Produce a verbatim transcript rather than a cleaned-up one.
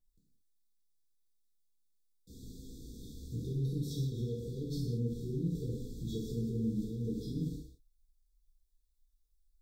Então, tudo sendo já feito, já feito, já foi organizando aqui.